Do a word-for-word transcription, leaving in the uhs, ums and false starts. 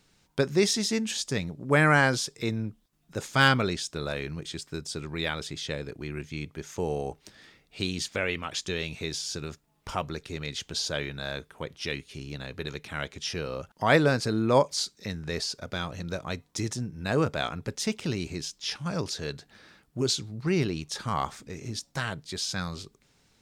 But this is interesting. Whereas in The Family Stallone, which is the sort of reality show that we reviewed before, he's very much doing his sort of public image persona, quite jokey, you know, a bit of a caricature. I learned a lot in this about him that I didn't know about, and particularly his childhood was really tough. His dad just sounds